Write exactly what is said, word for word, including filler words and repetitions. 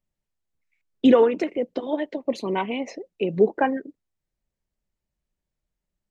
Y lo bonito es que todos estos personajes, eh, buscan